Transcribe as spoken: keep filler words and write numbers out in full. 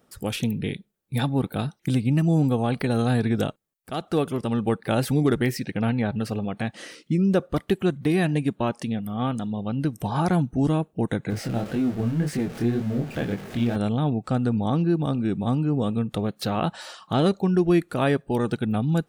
Washing டே ஞாபகம் இருக்கா? இல்லை இன்னமும் உங்கள் வாழ்க்கையில் அதெல்லாம் இருக்குதா? காத்து வாக்கில் தமிழ் பாட்காஸ்ட் உங்கள் கூட பேசிகிட்டு இருக்கேனான்னு யாருன்னு சொல்ல மாட்டேன். இந்த பர்டிகுலர் டே அன்னைக்கு பார்த்தீங்கன்னா நம்ம வந்து வாரம் பூரா போட்ட ட்ரெஸ் எல்லாத்தையும் ஒன்று சேர்த்து மூட்டை கட்டி அதெல்லாம் உட்காந்து மாங்கு மாங்கு மாங்கு மாங்குன்னு துவைச்சா அதை கொண்டு போய் காய போகிறதுக்கு நம்ம